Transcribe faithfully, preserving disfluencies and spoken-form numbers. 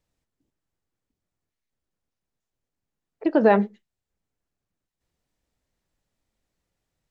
Che cos'è?